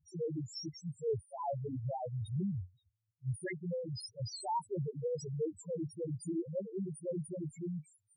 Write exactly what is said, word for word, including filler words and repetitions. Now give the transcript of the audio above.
created sixty-four thousand drivers leaders. And Franklin is a software that goes in late twenty twenty-two, and then into twenty twenty-three,